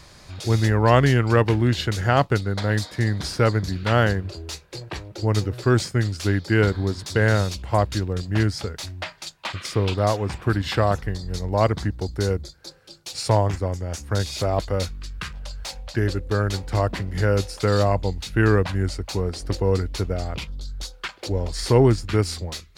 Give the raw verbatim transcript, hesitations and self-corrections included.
When the Iranian Revolution happened in nineteen seventy-nine, one of the first things they did was ban popular music. And so that was pretty shocking, and a lot of people did songs on that. Frank Zappa, David Byrne and Talking Heads, their album Fear of Music was devoted to that. Well, so is this one.